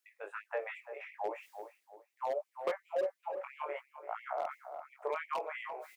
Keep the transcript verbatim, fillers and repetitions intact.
até mesmo de hoje. Então, foi muito, muito legal mesmo.